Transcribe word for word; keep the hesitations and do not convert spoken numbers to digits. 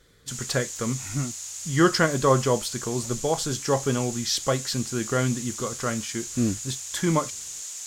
to protect them. You're trying to dodge obstacles. The boss is dropping all these spikes into the ground that you've got to try and shoot. Mm. There's too much